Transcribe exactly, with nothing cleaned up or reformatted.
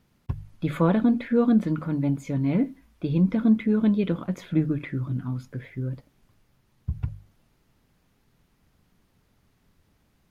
Die vorderen Türen sind konventionell, die hinteren Türen jedoch als Flügeltüren ausgeführt.